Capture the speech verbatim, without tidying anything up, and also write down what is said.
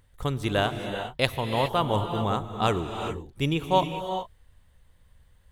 খন জিলা এশ নটা মহকুমা আৰু তিনিশ